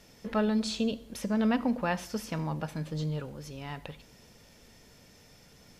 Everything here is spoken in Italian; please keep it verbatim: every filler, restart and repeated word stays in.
I palloncini, secondo me con questo siamo abbastanza generosi, eh, perché